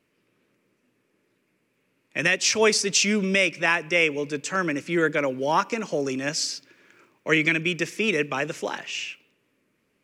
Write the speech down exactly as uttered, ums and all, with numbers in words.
And that choice that you make that day will determine if you are going to walk in holiness or you're going to be defeated by the flesh.